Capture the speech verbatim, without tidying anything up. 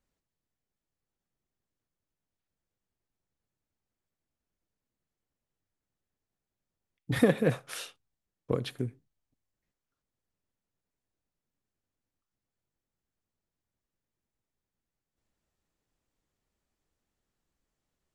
Pode crer.